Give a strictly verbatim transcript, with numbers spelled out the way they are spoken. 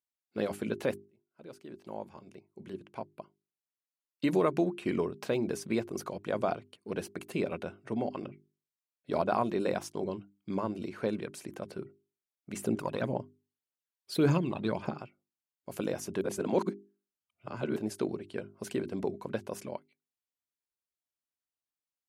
När jag fyllde trettio hade jag skrivit en avhandling och blivit pappa. I våra bokhyllor trängdes vetenskapliga verk och respekterade romaner. Jag hade aldrig läst någon manlig självhjälpslitteratur. Visste inte vad det var. Så hur hamnade jag här? Varför läser du Ester Moch? Här ut en historiker har skrivit en bok av detta slag.